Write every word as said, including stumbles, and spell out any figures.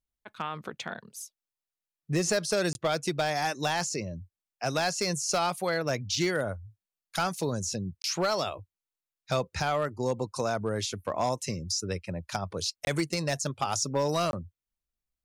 dot com for terms. This episode is brought to you by Atlassian. Atlassian software like Jira, Confluence, and Trello help power global collaboration for all teams so they can accomplish everything that's impossible alone.